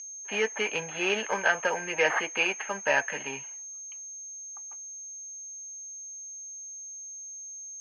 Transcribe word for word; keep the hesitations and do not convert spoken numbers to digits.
studierte in Yale und an der Universität von Berkeley.